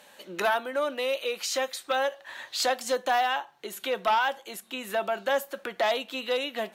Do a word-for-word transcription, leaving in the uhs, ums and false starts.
ग्रामीणों ने एक शख्स पर शक जताया। इसके बाद इसकी जबरदस्त पिटाई की गई।